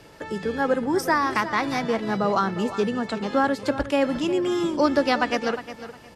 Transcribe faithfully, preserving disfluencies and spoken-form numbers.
Itu nggak berbusa. Katanya biar nggak bau amis, jadi ngocoknya tuh harus cepet kayak begini nih. Untuk yang pakai telur